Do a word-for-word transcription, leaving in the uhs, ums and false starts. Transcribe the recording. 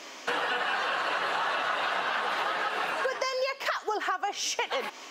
But then your cat will have a shitting.